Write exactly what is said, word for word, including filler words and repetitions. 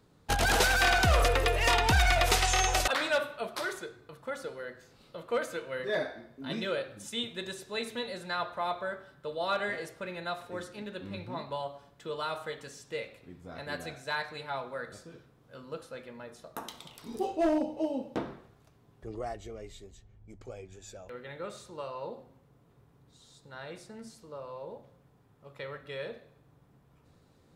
I mean, of, of course it, of course it works. Of course it works. Yeah. I knew it. See, the displacement is now proper. The water is putting enough force into the ping pong ball to allow for it to stick. Exactly. And that's that. exactly how it works. It. it looks like it might stop. Oh, oh, oh. Congratulations. You played yourself. So we're going to go slow. Nice and slow. Okay, we're good.